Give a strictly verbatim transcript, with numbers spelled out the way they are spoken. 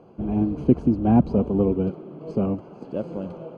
and fix these maps up a little bit. So definitely.